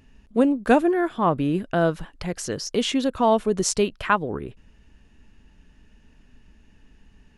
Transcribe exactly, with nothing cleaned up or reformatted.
When Governor Hobby of Texas issues a call for the state cavalry.